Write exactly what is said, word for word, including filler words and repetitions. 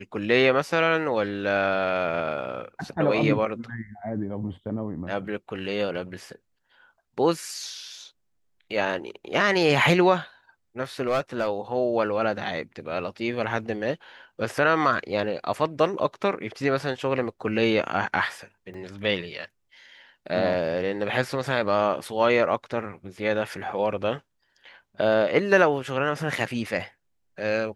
الكلية مثلا ولا حتى لو ثانوية قبل برضه؟ الكلية عادي، لو مش ثانوي مثلا. قبل الكلية ولا قبل السنة؟ بص، يعني يعني هي حلوة في نفس الوقت، لو هو الولد عيب تبقى لطيفة لحد ما. بس أنا مع يعني أفضل أكتر يبتدي مثلا شغل من الكلية، أح- أحسن بالنسبة لي يعني. اه. أه لأن بحسه مثلا يبقى صغير أكتر بزيادة في الحوار ده. أه إلا لو شغلانة مثلا خفيفة. أه